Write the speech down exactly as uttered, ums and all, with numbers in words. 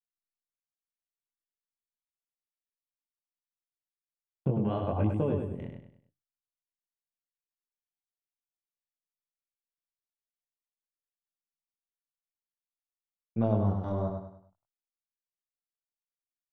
そう、なんかありそうですね。まあまあまあまあ。